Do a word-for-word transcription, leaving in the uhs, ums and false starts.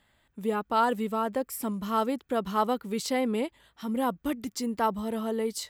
व्यापार विवादक सम्भावित प्रभावक विषयमे हमरा बड्ड चिन्ता भऽ रहल अछि।